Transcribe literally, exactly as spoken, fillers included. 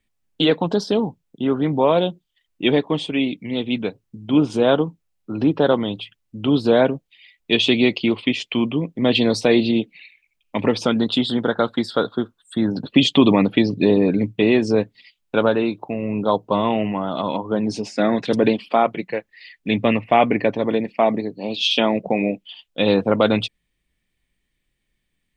E aconteceu. E eu vim embora, eu reconstruí minha vida do zero, literalmente, do zero. Eu cheguei aqui, eu fiz tudo. Imagina, eu saí de uma profissão de dentista, vim pra cá, eu fiz, fa- fui- fiz, fiz tudo, mano. Fiz eh, limpeza, trabalhei com um galpão, uma organização, trabalhei em fábrica, limpando fábrica, trabalhei em fábrica, em chão, como eh, trabalhando